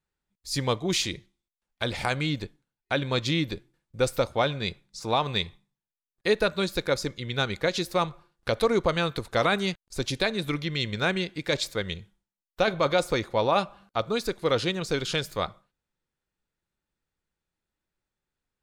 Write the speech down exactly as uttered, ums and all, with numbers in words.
всемогущий, Аль-Хамид, Аль-Маджид, достохвальный, славный. Это относится ко всем именам и качествам, которые упомянуты в Коране в сочетании с другими именами и качествами. Так богатство и хвала относятся к выражениям совершенства.